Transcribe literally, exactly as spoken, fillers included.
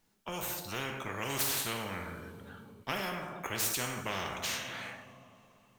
of the growth zone. I am Christian Bach.